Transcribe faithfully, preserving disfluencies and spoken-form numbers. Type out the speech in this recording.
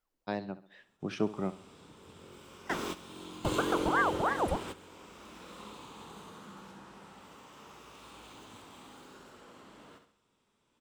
عالم وشكرا.